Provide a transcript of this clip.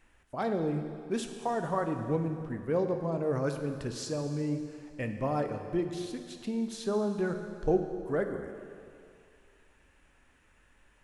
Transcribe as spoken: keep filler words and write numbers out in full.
Finally, this hard-hearted woman prevailed upon her husband to sell me and buy a big sixteen-cylinder Pope Gregory.